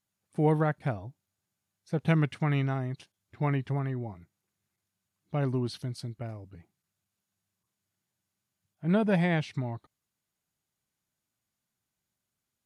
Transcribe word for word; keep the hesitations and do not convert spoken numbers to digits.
For Raquel, September twenty-ninth, twenty twenty-one, by Louis Vincent Balby. Another hash mark.